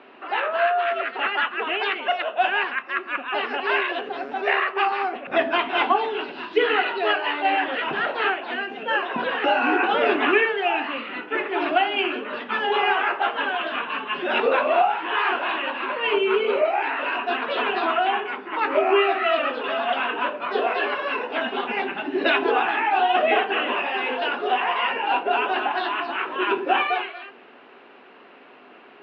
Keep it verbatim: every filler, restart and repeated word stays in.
Holy shit! Freaking Wayne! Fucking weirdo!